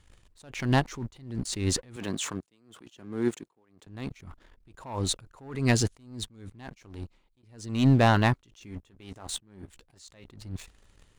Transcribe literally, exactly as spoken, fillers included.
Such a natural tendency is evidenced from things which are moved according to nature, because, according as a thing is moved naturally, it has an inbound aptitude to be thus moved, as stated in